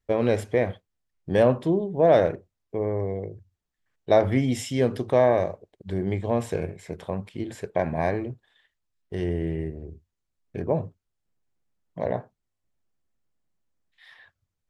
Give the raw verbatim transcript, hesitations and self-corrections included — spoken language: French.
Ben, on espère. Mais en tout, voilà, euh, la vie ici, en tout cas, de migrants, c'est, c'est tranquille, c'est pas mal. Et, et bon, voilà.